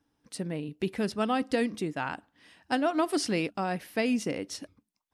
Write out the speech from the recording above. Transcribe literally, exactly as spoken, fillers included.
to me, because when I don't do that, and obviously I phase it,